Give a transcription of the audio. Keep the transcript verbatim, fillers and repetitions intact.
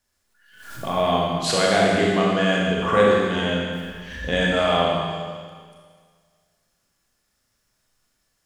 Um, so I got to give my man the credit, man. And um,